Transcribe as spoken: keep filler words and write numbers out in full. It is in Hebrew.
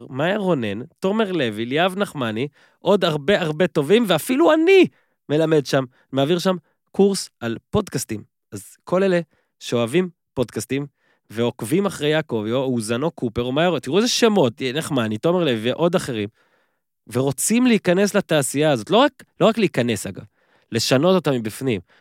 מאיה רונן, תומר לוי, ליאב נחמני, עוד הרבה הרבה טובים, ואפילו אני מלמד שם, מעביר שם קורס על פודקאסטים. אז כל אלה שאוהבים פודקאסטים, ועוקבים אחרי יעקב, או זנו קופר, או מאיה, תראו איזה שמות, נחמני, תומר לוי, ועוד אחרים, ורוצים להיכנס לתעשייה הזאת, לא רק, לא רק להיכנס אגב, לשנות אותה מבפנים,